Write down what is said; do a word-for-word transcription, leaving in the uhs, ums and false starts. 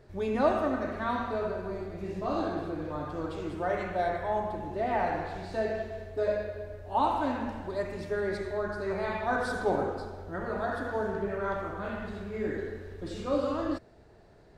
We know from an account, though, that when his mother was with him on tour, she was writing back home to the dad, and she said that often at these various courts they would have harpsichords. Remember, the harpsichord has been around for hundreds of years. But she goes on to